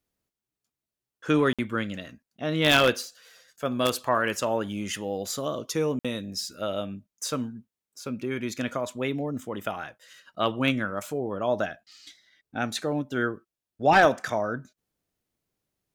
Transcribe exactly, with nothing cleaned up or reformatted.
who are you bringing in? And, you know, it's, for the most part, it's all usual. So, oh, Tillman's, um, some some dude who's going to cost way more than forty-five, a winger, a forward, all that. I'm scrolling through wild card.